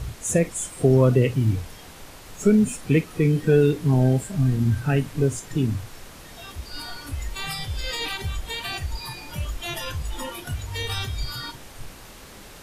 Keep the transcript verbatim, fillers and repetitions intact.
Sex vor der Ehe. Fünf Blickwinkel auf ein heikles Thema.